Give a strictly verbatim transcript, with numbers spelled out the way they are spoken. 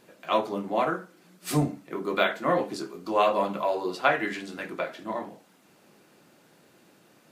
alkaline water, boom, it would go back to normal because it would glob onto all those hydrogens and then go back to normal.